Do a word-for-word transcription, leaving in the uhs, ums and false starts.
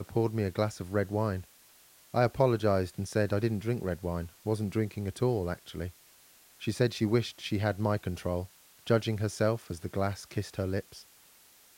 poured me a glass of red wine. I apologised and said I didn't drink red wine, wasn't drinking at all, actually. She said she wished she had my control, judging herself as the glass kissed her lips.